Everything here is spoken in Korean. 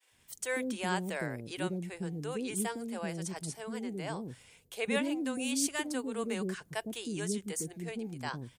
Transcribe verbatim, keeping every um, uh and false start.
after the other 이런 표현도 일상 대화에서 자주 사용하는데요. 개별 행동이 시간적으로 매우 가깝게 이어질 때 쓰는 표현입니다.